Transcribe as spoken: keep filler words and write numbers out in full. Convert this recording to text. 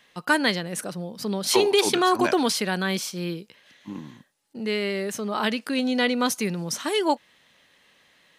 分かんないじゃないですか。その、その死んでしまうことも知らないし、うん、でそのアリクイになりますっていうのも最後